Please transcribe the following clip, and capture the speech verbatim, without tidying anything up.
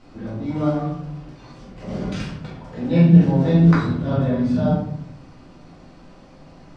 operativa. En este momento se está realizando